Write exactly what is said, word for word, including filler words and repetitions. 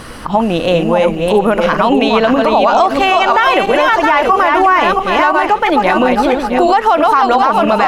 ห้องนี้เองเว้ยกูเป็นหาห้องนี้แล้วมึงก็บอกว่าโอเคกันได้เดี๋ยวกูจะขยายเข้ามาด้วยแล้วมันก็เป็นอย่างเงี้ยมึงกูก็ทนว่าความรบของมึงมาแบบ